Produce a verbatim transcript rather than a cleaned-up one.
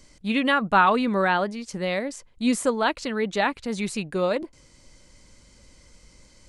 You do not bow your morality to theirs. You select and reject as you see good.